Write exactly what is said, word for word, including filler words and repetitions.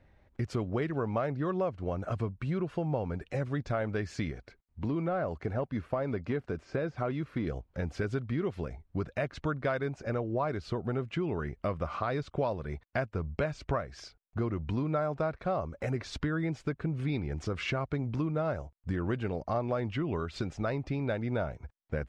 It's a way to remind your loved one of a beautiful moment every time they see it. Blue Nile can help you find the gift that says how you feel and says it beautifully, with expert guidance and a wide assortment of jewelry of the highest quality at the best price. Go to Blue Nile dot com and experience the convenience of shopping Blue Nile, the original online jeweler since nineteen ninety-nine. That's